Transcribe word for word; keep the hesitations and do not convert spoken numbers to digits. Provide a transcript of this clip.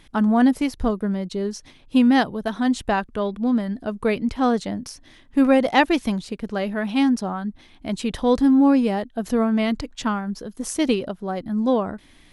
On one of these pilgrimages, he met with a hunchbacked old woman of great intelligence, who read everything she could lay her hands on, and she told him more yet of the romantic charms of the city of light and lore.